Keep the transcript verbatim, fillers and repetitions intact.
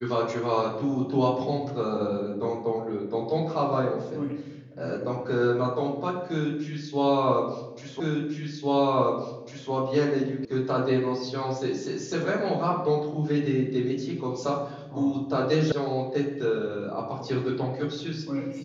Tu vas, tu vas tout, tout apprendre euh, dans, dans le, dans ton travail, en fait. Oui, Euh, donc, euh, n'attends pas que tu sois, tu sois, que tu sois, tu sois bien éduqué, que tu as des notions. C'est, c'est, c'est vraiment rare d'en trouver des, des métiers comme ça où tu as déjà en tête euh, à partir de ton cursus. oui.